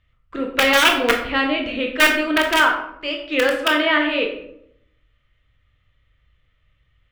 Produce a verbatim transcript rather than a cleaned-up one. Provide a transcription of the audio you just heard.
कृपया मोठ्याने ढेकर देऊ नका, ते किळसवाणे आहे.